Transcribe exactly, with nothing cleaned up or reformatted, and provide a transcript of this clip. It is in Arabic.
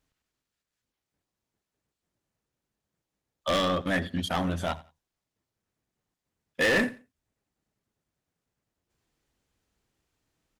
اه ماشي، مش عاملة صح. ايه؟